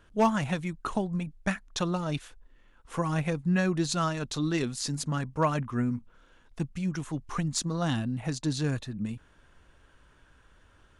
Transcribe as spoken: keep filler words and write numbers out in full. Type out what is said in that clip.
Why have you called me back to life? For I have no desire to live, since my bridegroom, the beautiful Prince Milan, has deserted me.